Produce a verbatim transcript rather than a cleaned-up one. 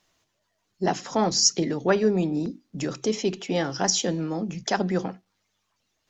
La France et le Royaume-Uni durent effectuer un rationnement du carburant.